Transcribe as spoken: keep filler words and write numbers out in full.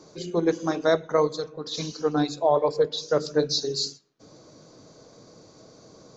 It would be useful if my web browser could synchronize all of its preferences.